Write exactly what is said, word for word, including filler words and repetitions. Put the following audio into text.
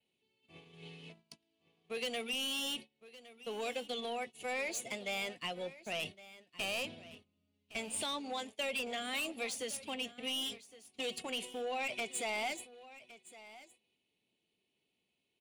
We're going to read the word of the Lord first, and then I will pray. Okay? In Psalm one thirty-nine, verses twenty-three through twenty-four, it says,